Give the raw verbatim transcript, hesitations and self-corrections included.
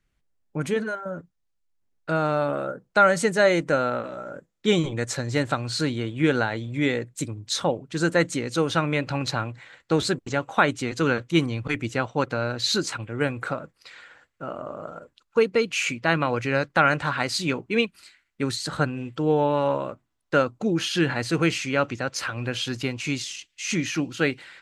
我觉得，呃，当然现在的电影的呈现方式也越来越紧凑，就是在节奏上面，通常都是比较快节奏的电影会比较获得市场的认可。呃，会被取代吗？我觉得，当然它还是有，因为有时很多的故事还是会需要比较长的时间去叙叙述，所以